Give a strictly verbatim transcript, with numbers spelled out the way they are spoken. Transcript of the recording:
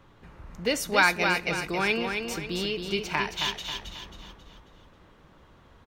This wagon, this wagon is going, is going to be detached. detached.